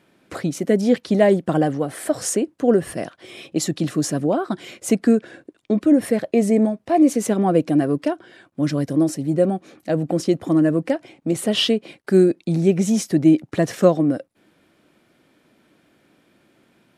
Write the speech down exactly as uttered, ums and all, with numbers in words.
pris, c'est-à-dire qu'il aille par la voie forcée pour le faire. Et ce qu'il faut savoir, c'est que on peut le faire aisément, pas nécessairement avec un avocat. Moi, j'aurais tendance évidemment à vous conseiller de prendre un avocat, mais sachez qu'il existe des plateformes